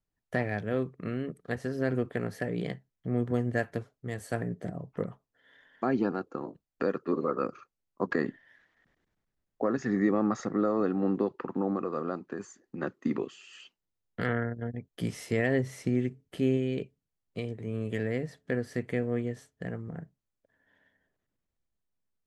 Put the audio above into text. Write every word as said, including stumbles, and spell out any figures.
Tagalog, mm, eso es algo que no sabía. Muy buen dato, me has aventado, bro. Vaya dato perturbador. Ok, ¿cuál es el idioma más hablado del mundo por número de hablantes nativos? Ah, quisiera decir que el inglés, pero sé que voy a estar mal.